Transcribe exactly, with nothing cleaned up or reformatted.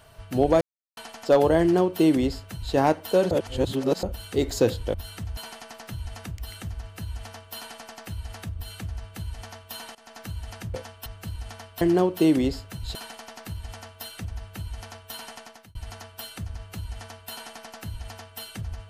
Mobile चौऱ्याण्णव तेवीस शहात्तर एकसष्ट। चौऱ्याण्णव तेवीस